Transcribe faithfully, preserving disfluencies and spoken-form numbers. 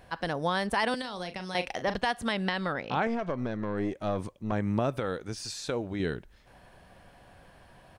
happen at once. I don't know. Like, I'm like, but that's my memory. I have a memory of my mother. This is so weird.